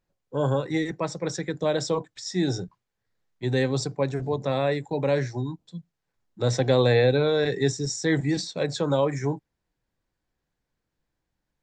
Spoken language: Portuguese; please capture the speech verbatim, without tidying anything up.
Aham, e aí passa para a secretária só o que precisa. E daí você pode botar e cobrar junto dessa galera esse serviço adicional junto.